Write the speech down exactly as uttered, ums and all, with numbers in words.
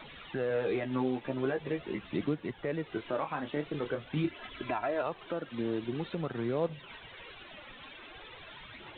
يعني انه كان ولاد رزق الجزء الثالث الصراحه انا شايف انه كان فيه دعايه اكتر لموسم الرياض